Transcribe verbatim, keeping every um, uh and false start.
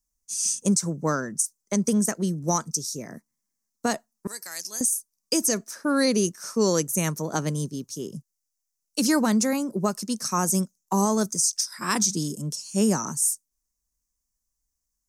into words and things that we want to hear. But regardless, it's a pretty cool example of an E V P. If you're wondering what could be causing all of this tragedy and chaos,